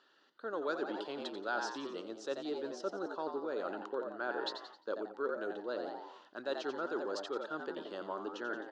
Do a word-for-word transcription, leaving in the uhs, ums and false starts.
Colonel Weatherby came to me last evening and said he had been suddenly called away on important matters that would brook no delay, and that your mother was to accompany him on the journey.